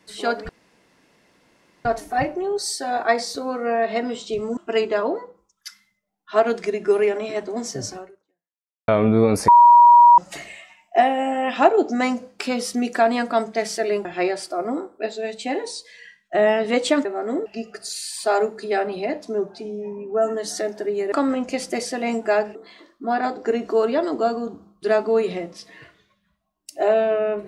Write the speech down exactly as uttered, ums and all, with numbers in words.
Shortcut fight news. Uh, I saw uh, Hamish Jimu Breidao. Harod Grigoriani had one says Harod. I'm doing. Harod, mijn kes mikanian kam tesseling Hayastanu, as we cheris. Vechan Vanu, Gik Sarukiani het, multi wellness center hier. Kom mijn kes tesseling gag, Marad Grigoriano gagu dragoi het.